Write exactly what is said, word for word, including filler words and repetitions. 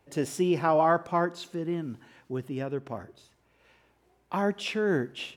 to see how our parts fit in with the other parts. Our church